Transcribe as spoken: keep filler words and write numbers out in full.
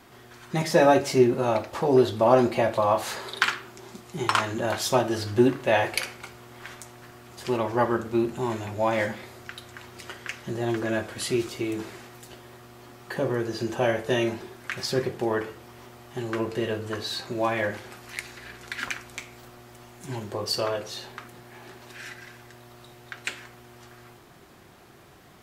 Next, I like to uh, pull this bottom cap off and uh, slide this boot back. It's a little rubber boot on the wire. And then I'm going to proceed to cover this entire thing, the circuit board, and a little bit of this wire on both sides.